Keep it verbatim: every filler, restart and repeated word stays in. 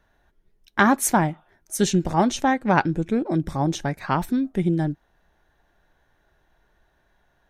A zwei. Zwischen Braunschweig-Watenbüttel und Braunschweig Hafen behindern